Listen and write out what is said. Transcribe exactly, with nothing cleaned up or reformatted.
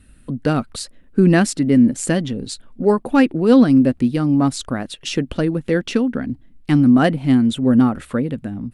Ducks, who nested in the sedges, were quite willing that the young muskrats should play with their children, and the mud hens were not afraid of them.